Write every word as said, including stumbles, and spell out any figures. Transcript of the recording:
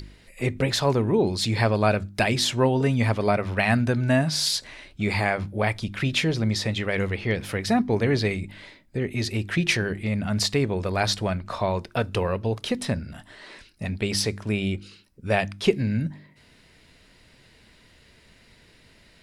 it breaks all the rules. You have a lot of dice rolling, you have a lot of randomness, you have wacky creatures. Let me send you right over here. For example, there is a there is a creature in Unstable, the last one, called Adorable Kitten. And basically that kitten